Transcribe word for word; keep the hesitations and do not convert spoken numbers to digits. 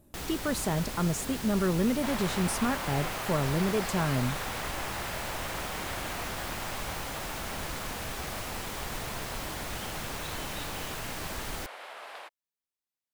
fifty percent on the Sleep Number limited edition smart bed for a limited time.